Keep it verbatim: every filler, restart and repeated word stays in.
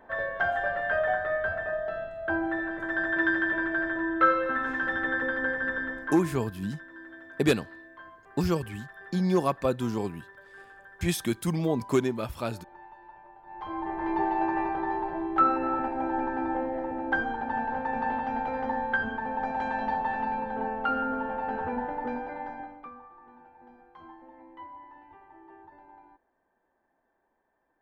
Aujourd'hui, eh bien non, aujourd'hui, il n'y aura pas d'aujourd'hui, puisque tout le monde connaît ma phrase de...